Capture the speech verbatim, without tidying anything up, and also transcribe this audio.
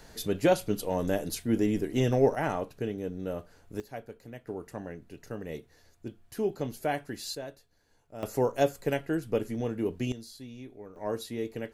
some adjustments on that and screw that either in or out, depending on uh, the type of connector we're trying to terminate. The tool comes factory set uh, for F connectors, but if you want to do a B N C or an R C A connector,